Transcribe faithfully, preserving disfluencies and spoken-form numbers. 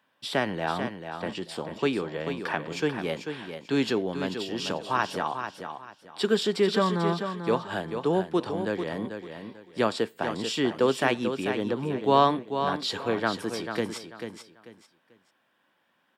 善良，但是总会有人看不顺眼，对着我们指手画脚。这个世界上呢，有很多不同的人，要是凡事都在意别人的目光，那只会让自己更